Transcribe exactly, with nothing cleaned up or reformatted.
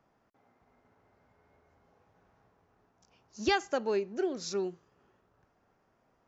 я с тобой дружу